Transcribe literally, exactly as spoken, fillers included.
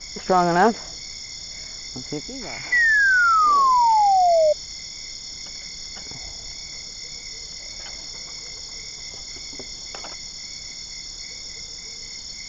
Strong enough? Let's see if these are.